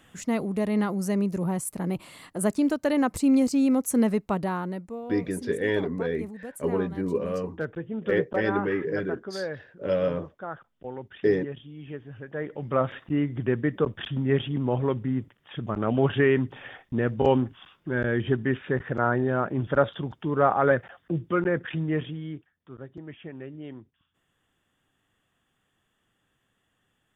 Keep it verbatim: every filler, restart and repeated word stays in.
už ne údery na území druhé strany. Zatím to tedy na příměří moc nevypadá, nebo je vůbec reálné? Tak zatím to vypadá na takové v polopříměří, že se hledají oblasti, kde by to příměří mohlo být třeba na moři, nebo že by se chránila infrastruktura, ale úplné příměří to zatím ještě není.